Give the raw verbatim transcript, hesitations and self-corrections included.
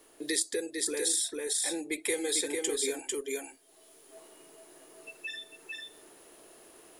distant distant place and became a centurion.